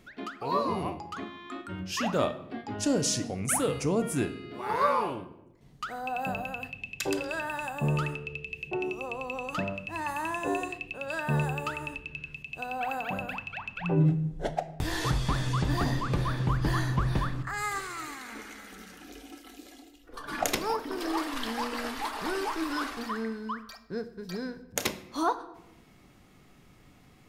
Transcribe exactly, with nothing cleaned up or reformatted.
哦，是的，这是红色桌子。哇哦！啊！